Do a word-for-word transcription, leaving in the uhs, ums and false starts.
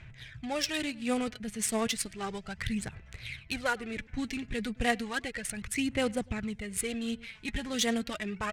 Можно е регионот да се соочи со длабока криза. И Владимир Путин предупредува дека санкциите од западните земји и предложеното ембарго